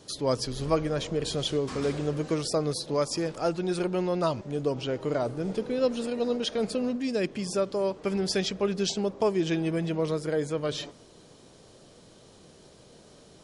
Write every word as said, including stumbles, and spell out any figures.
sytuację. Z uwagi na śmierć naszego kolegi no wykorzystano sytuację, ale to nie zrobiono nam niedobrze jako radnym, tylko niedobrze zrobiono mieszkańcom Lublina i PiS za to w pewnym sensie politycznym odpowie, jeżeli nie będzie można zrealizować